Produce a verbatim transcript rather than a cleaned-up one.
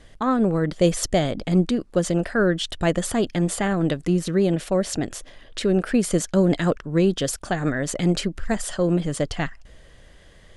Onward they sped, and Duke was encouraged by the sight and sound of these reinforcements to increase his own outrageous clamors and to press home his attack.